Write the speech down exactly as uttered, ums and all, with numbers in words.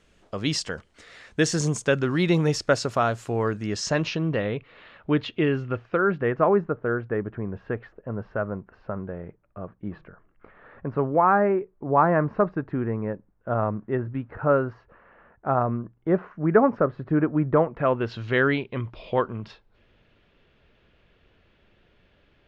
of Easter. This is instead the reading they specify for the Ascension Day, which is the Thursday. It's always the Thursday between the sixth and the seventh Sunday of Easter. And so why why I'm substituting it um, is because um, if we don't substitute it, we don't tell this very important